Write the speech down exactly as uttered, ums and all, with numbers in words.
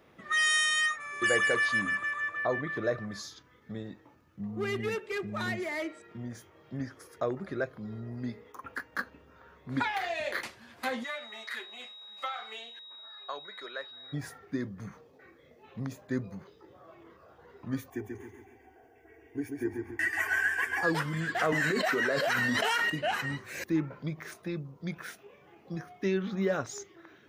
if I catch you, I'll make your life miss me. Will you keep quiet? Miss, miss, I'll make your life me. Hey, I hear me, me, me. I'll make your life unstable, unstable, unstable, unstable. I will, I will make your life mixed, mixed, mixed, mixed, mysterious.